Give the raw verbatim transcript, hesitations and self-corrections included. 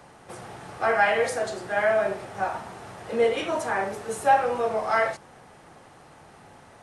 by writers such as Varro and Capella. In medieval times, the seven little arts